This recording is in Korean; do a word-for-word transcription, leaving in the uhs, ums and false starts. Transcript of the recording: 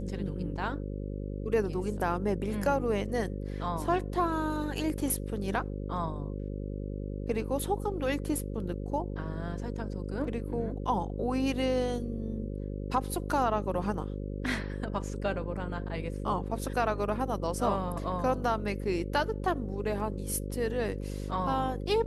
재료 녹인다. 물에다 이렇게 녹인 했어. 다음에 밀가루에는 어. 설탕 일 티스푼이랑 어. 그리고 소금도 일 티스푼 넣고 아, 설탕, 소금? 그리고 음. 어 오일은 밥숟가락으로 하나. 밥숟가락으로 하나, 알겠어. 어, 밥숟가락으로 하나 넣어서 어, 어. 그런 다음에 그 따뜻한 물에 한 이스트를 어. 한 일